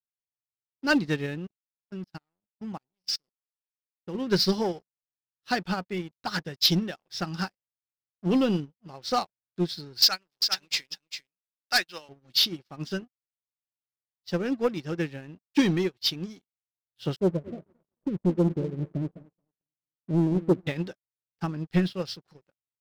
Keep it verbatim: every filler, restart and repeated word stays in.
那你的人正常充满意识，走路的时候害怕被大的禽鸟伤害，无论老少都是三五成群成群，带着武器防身。小人国里头的人最没有情义，所说的就是跟别人相相，明明是甜的，他们偏说是苦的。